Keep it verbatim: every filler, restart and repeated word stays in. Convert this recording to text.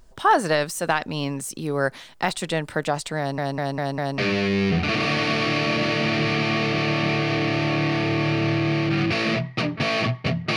positive. So that means you were estrogen, progesterone, and, and, and, and.